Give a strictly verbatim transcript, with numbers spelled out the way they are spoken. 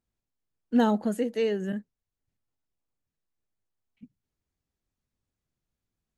Não, com certeza.